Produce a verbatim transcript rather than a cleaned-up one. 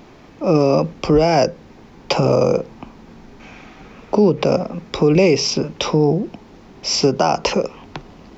呃 Pratt good place to start